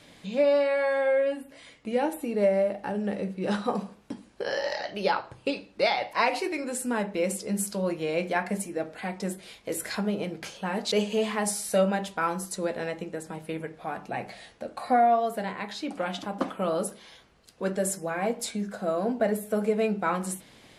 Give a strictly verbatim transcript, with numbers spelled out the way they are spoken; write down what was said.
hairs. Do y'all see that? I don't know if y'all do y'all peep that? I actually think this is my best install yet. Y'all can see the practice is coming in clutch. The hair has so much bounce to it, and I think that's my favorite part, like the curls. And I actually brushed out the curls with this wide tooth comb, but it's still giving bounces.